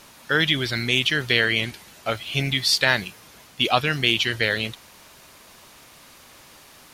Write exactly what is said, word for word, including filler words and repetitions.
Urdu is a major variant of Hindustani, the other major variant.